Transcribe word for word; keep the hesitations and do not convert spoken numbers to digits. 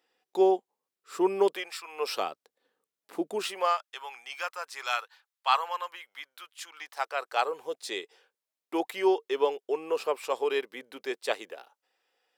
কো শূন্য তিন শূন্য সাত ফুকুশিমা এবং নিগাতা জেলার পারমাণবিক বিদ্যুৎ চুল্লি থাকার কারণ হচ্ছে টোকিও এবং অন্য সব শহরের বিদ্যুতের চাহিদা।